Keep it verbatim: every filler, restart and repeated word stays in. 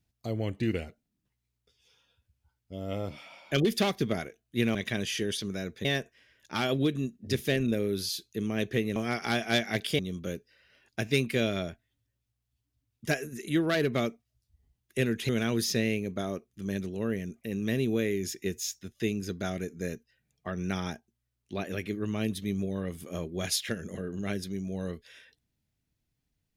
I won't do that. Uh, and we've talked about it. You know, I kind of share some of that opinion. I wouldn't defend those, in my opinion. I I, I can't, but I think uh, that you're right about entertainment. I was saying about The Mandalorian, in many ways, it's the things about it that are not like, like it reminds me more of a Western, or it reminds me more of